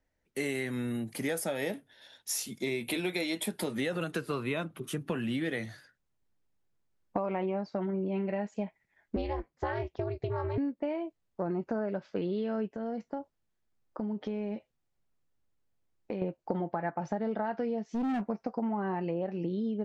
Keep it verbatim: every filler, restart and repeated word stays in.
Em, quería saber si, eh, qué es lo que hay hecho estos días, durante estos días, tus tiempos libres. Hola, yo soy muy bien, gracias. Mira, sabes que últimamente, con esto de los fríos y todo esto, como que, eh, como para pasar el rato y así, me he puesto como a leer libros